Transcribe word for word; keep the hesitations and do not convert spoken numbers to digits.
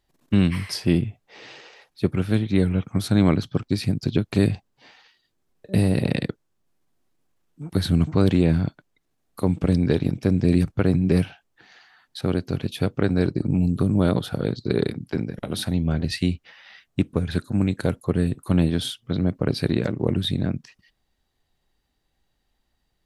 Mm, sí, yo preferiría hablar con los animales porque siento yo que eh, pues uno podría comprender y entender y aprender, sobre todo el hecho de aprender de un mundo nuevo, ¿sabes? De entender a los animales y, y poderse comunicar con, e- con ellos, pues me parecería algo alucinante.